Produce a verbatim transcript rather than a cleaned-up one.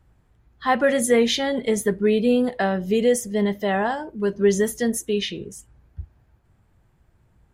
Hybridization is the breeding of "Vitis vinifera" with resistant species.